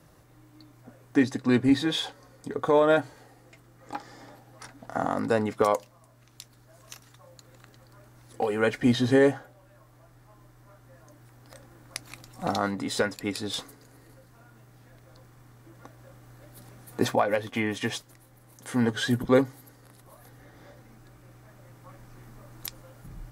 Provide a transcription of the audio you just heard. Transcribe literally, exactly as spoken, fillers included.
These are the glue pieces. You've got a corner, and then you've got all your edge pieces here, and your centre pieces. This white residue is just from the super glue.